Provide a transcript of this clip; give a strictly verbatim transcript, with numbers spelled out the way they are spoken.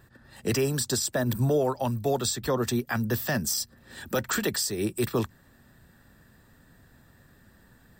It aims to spend more on border security and defense, but critics say it will